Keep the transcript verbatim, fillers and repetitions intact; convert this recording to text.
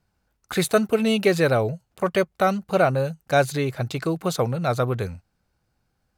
खृष्टानफोरनि गेजेराव प्रटेप्टान्टफोरानो गाज्रि खान्थिखौ फोसावनो नाजाबोदों।